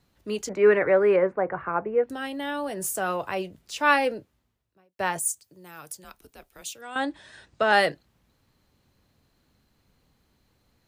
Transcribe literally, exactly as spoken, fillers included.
me to do, and it really is like a hobby of mine now. And so I try my best now to not put that pressure on, but